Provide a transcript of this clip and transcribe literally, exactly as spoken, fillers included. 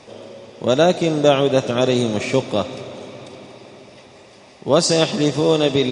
ولكن بعدت عليهم الشقة، وسيحلفون بالله